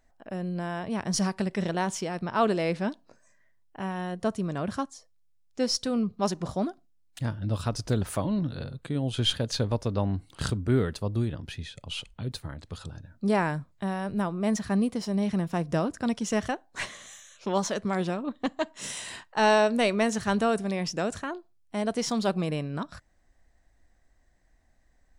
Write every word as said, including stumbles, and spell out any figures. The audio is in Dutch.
een, uh, ja, een zakelijke relatie uit mijn oude leven, uh, dat die me nodig had. Dus toen was ik begonnen. Ja, en dan gaat de telefoon. Uh, kun je ons eens schetsen wat er dan gebeurt? Wat doe je dan precies als uitvaartbegeleider? Ja, uh, nou, mensen gaan niet tussen negen en vijf dood, kan ik je zeggen. Was het maar zo. uh, nee, mensen gaan dood wanneer ze doodgaan. En dat is soms ook midden in de nacht.